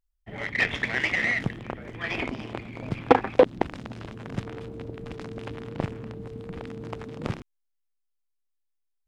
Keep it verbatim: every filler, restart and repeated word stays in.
Workers planning ahead. Planning ahead.